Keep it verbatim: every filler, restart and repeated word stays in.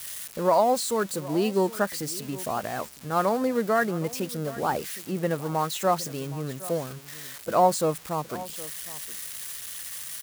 There were all sorts of legal cruxes to be fought out, not only regarding the taking of life, even of a monstrosity in human form, but also of property.